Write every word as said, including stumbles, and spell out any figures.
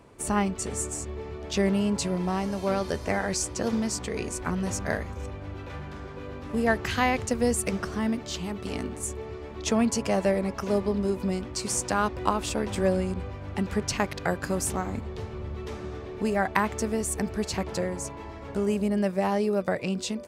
Scientists journeying to remind the world that there are still mysteries on this earth. We are kayaktivists and climate champions, joined together in a global movement to stop offshore drilling and protect our coastline. We are activists and protectors, believing in the value of our ancient